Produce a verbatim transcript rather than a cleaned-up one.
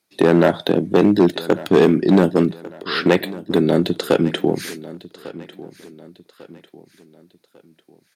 Der nach der Wendeltreppe im Inneren Schneck genannte Treppenturm